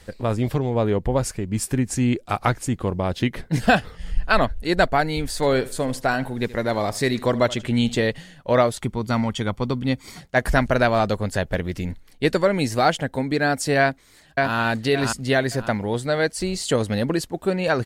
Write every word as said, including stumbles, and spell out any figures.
vás informovali o Považskej Bystrici a akcii Korbáčik. Áno, jedna pani v, svoj, v svojom stánku, kde predávala syry, korbáčik, kníte, oravský podzámolček a podobne, tak tam predávala dokonca aj pervitín. Je to veľmi zvláštna kombinácia a diali, diali sa tam rôzne veci, z čoho sme neboli spokojní, ale